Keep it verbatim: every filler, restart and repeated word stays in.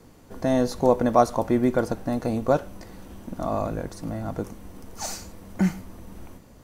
सकते हैं, इसको अपने पास कॉपी भी कर सकते हैं कहीं पर। लेट्स मैं यहाँ पे